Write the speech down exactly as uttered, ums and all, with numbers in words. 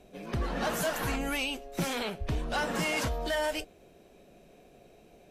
I'm something real. I'm this loving.